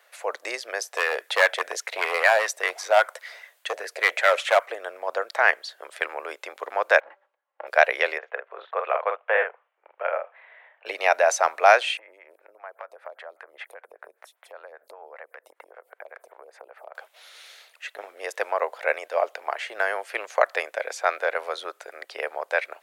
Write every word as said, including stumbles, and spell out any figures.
Fordism este ceea ce descrie ea, este exact ce descrie Charles Chaplin în Modern Times, în filmul lui Timpuri Moderne, în care el este pus cot la cot pe uh, linia de asamblaj și nu mai poate face alte mișcări decât cele două repetitive pe care trebuie să le facă. Și când este, mă rog, hrănit de o altă mașină, e un film foarte interesant de revăzut în cheie modernă.